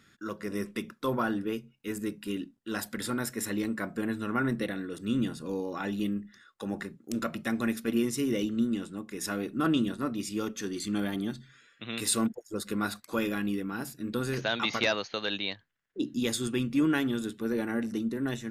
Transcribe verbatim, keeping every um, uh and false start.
lo que detectó Valve es de que las personas que salían campeones normalmente eran los niños o alguien como que un capitán con experiencia y de ahí niños, ¿no? Que sabe, no niños, ¿no? dieciocho, diecinueve años, uh-huh. que son pues, los que más juegan y demás. Entonces están viciados aparte, todo el día. Y, y a sus veintiún años, después de ganar el The International,